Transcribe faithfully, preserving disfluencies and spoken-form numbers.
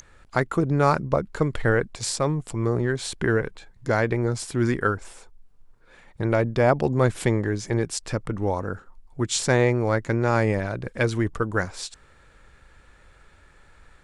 I could not but compare it to some familiar spirit guiding us through the earth, and I dabbled my fingers in its tepid water, which sang like a naiad as we progressed.